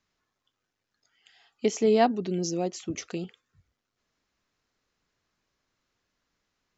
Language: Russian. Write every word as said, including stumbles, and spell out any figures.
если я буду называть сучкой